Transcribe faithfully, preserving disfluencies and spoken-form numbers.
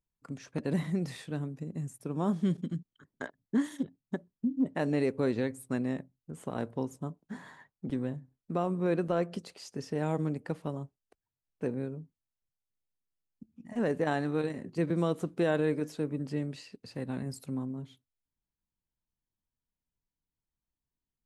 şüpheleri düşüren bir enstrüman. Yani nereye koyacaksın hani sahip olsan gibi. Ben böyle daha küçük işte şey harmonika falan seviyorum. Evet yani böyle cebime atıp bir yerlere götürebileceğim bir ş- şeyler, enstrümanlar.